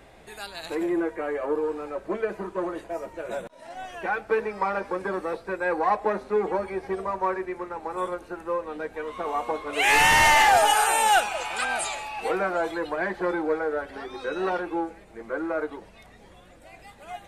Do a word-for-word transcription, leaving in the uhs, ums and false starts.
ತೆಂಗಿನಕಾಯಿ ಅವರು ನನ್ನ ಫುಲ್ ಹೆಸರು ತಗೊಳ್ಳಿದ್ದಾರೆ. ಕ್ಯಾಂಪೇನಿಂಗ್ ಮಾಡಕ್ ಬಂದಿರೋದು ಅಷ್ಟೇನೆ. ವಾಪಸ್ಸು ಹೋಗಿ ಸಿನಿಮಾ ಮಾಡಿ ನಿಮ್ಮನ್ನ ಮನೋರಂಜಿಸಿದ್ರು ನನ್ನ ಕೆಲಸ. ವಾಪಸ್ ಒಳ್ಳೇದಾಗ್ಲಿ, ಮಹೇಶ್ ಅವ್ರಿಗೆ ಒಳ್ಳೇದಾಗ್ಲಿ, ನಿಮ್ಮೆಲ್ಲರಿಗೂ ನಿಮ್ಮೆಲ್ಲರಿಗೂ